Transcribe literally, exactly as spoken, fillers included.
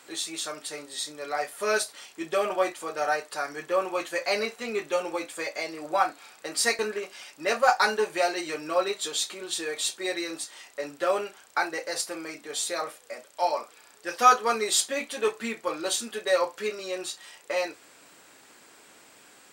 to see some changes in your life. First, you don't wait for the right time. You don't wait for anything. You don't wait for anyone. And secondly, never undervalue your knowledge, your skills, your experience, and don't underestimate yourself at all. The third one is speak to the people, listen to their opinions, and